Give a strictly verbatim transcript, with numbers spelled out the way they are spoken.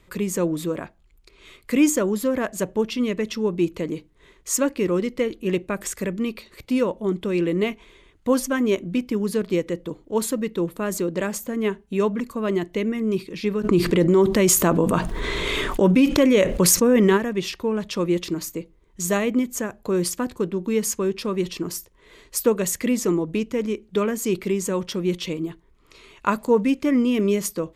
Kriza uzora. Kriza uzora započinje već u obitelji. Svaki roditelj ili pak skrbnik, htio on to ili ne, pozvan je biti uzor djetetu, osobito u fazi odrastanja i oblikovanja temeljnih životnih vrednota i stavova. Obitelj je po svojoj naravi škola čovječnosti, zajednica kojoj svatko duguje svoju čovječnost. Stoga s krizom obitelji dolazi i kriza očovječenja. Ako obitelj nije mjesto